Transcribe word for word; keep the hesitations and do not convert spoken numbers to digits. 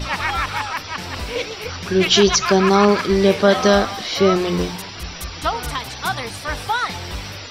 Включить канал Ляпота Фэмили.